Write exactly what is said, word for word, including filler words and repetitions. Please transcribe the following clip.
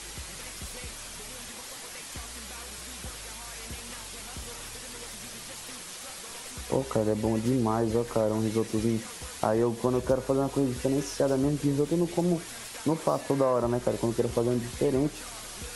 Pô, cara, é bom demais, ó, cara, um risotozinho. Aí eu, quando eu quero fazer uma coisa diferenciada mesmo, que risoto eu não como, não faço toda hora, né, cara? Quando eu quero fazer um diferente,